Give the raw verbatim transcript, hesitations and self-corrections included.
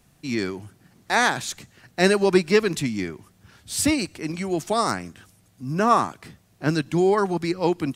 you. Ask, and it will be given to you. Seek, and you will find. Knock, and the door will be opened